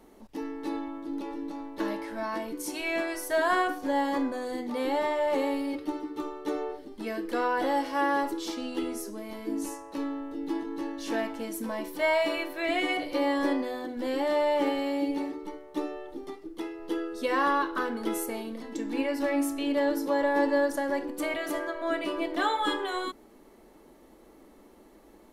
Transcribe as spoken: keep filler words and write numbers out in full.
I cry tears of lemonade. You gotta have Cheese Whiz. Shrek is my favorite anime. Yeah, I'm insane. Doritos wearing Speedos, what are those? I like potatoes in the morning and no one knows.